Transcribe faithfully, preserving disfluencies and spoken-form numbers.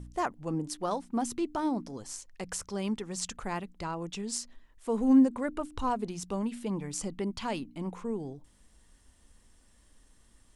"That woman's wealth must be boundless," exclaimed aristocratic dowagers, for whom the grip of poverty's bony fingers had been tight and cruel.